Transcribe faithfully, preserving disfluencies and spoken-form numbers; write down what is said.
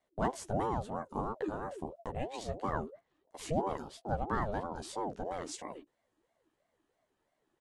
Once the males were all powerful and ages ago, the females little by little assumed the mastery.